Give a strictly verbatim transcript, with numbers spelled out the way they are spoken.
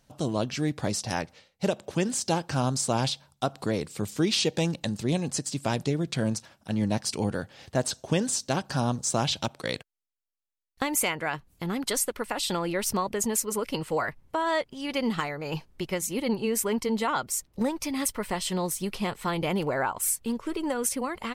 the luxury price tag. Hit up quince.com slash upgrade for free shipping and three sixty-five day returns on your next order. That's quince.com slash upgrade. I'm Sandra, and I'm just the professional your small business was looking for. But you didn't hire me because you didn't use LinkedIn Jobs. LinkedIn has professionals you can't find anywhere else, including those who aren't